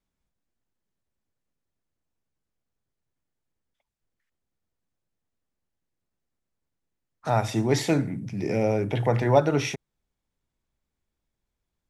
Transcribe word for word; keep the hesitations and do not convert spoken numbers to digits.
Ah sì, questo eh, per quanto riguarda lo sci